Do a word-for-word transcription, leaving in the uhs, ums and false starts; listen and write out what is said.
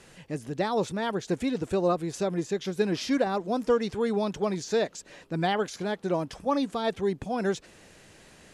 as the Dallas Mavericks defeated the Philadelphia seventy-sixers in a shootout, one thirty-three to one twenty-six. The Mavericks connected on twenty-five three-pointers.